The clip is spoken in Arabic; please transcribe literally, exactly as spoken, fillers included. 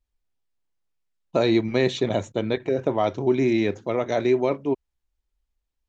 طيب ماشي، انا هستناك كده تبعتهولي اتفرج عليه برضو.